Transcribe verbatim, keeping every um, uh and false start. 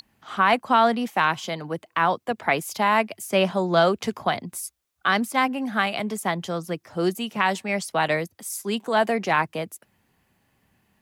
High quality fashion without the price tag. Say hello to Quince. I'm snagging high-end essentials like cozy cashmere sweaters, sleek leather jackets,